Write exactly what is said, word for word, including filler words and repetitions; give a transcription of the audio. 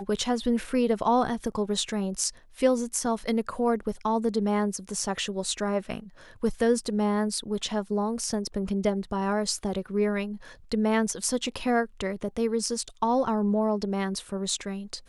which has been freed of all ethical restraints, feels itself in accord with all the demands of the sexual striving, with those demands which have long since been condemned by our aesthetic rearing, demands of such a character that they resist all our moral demands for restraint.